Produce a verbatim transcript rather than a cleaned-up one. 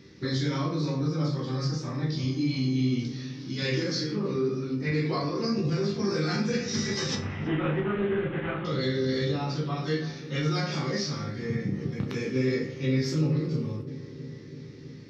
Mencionaba los nombres de las personas que estaban aquí y, y, y hay que decirlo, en Ecuador las mujeres por delante. Y prácticamente en este caso ella hace parte, es la cabeza de, de, de, de, en este momento, ¿no?